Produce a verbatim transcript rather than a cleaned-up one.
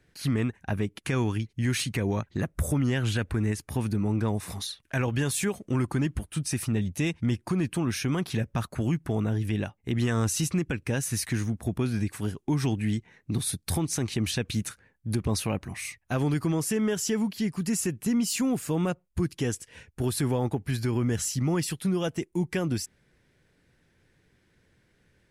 qui mène avec Kaori Yoshikawa, la première japonaise prof de manga en France. Alors bien sûr, on le connaît pour toutes ses finalités, mais connaît-on le chemin qu'il a parcouru pour en arriver là? Eh bien, si ce n'est pas le cas, c'est ce que je vous propose de découvrir aujourd'hui dans ce trente-cinquième chapitre de Pain sur la planche. Avant de commencer, merci à vous qui écoutez cette émission au format podcast. Pour recevoir encore plus de remerciements et surtout ne rater aucun de ces